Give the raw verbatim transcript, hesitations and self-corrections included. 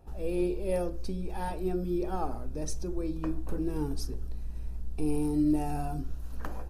A L T I M E R. That's the way you pronounce it. And uh,